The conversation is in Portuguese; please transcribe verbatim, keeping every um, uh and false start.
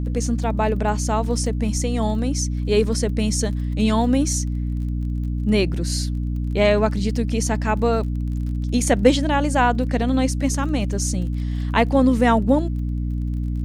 Você pensa no trabalho braçal, você pensa em homens, e aí você pensa em homens negros. E aí eu acredito que isso acaba... Isso é bem generalizado, querendo ou não, esse pensamento, assim. Aí quando vem alguma